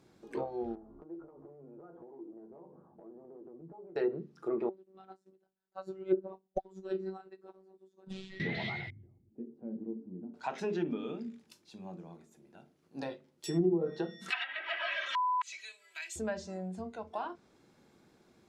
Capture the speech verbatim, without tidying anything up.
어. 근데 그런 분위기가 저로 인해서 어느 정도 좀 희석이 된 그런 경우들이 많았습니다. 사수를 위해서 공수가 희생하는데 가능성 소수가 경우가 많았죠. 네, 잘 들었습니다. 같은 질문 질문하도록 하겠습니다. 네, 질문이 뭐였죠? 지금 말씀하신 성격과